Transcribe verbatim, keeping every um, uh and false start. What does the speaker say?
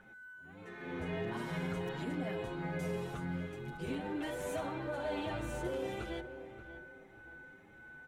You know, give me some of your sweet